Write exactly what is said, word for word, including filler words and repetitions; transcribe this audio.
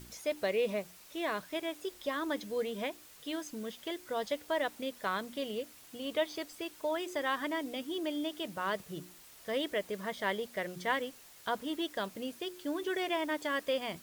से परे है कि आखिर ऐसी क्या मजबूरी है कि उस मुश्किल प्रोजेक्ट पर अपने काम के लिए लीडरशिप से कोई सराहना नहीं मिलने के बाद भी कई प्रतिभाशाली कर्मचारी अभी भी कंपनी से क्यों जुड़े रहना चाहते हैं।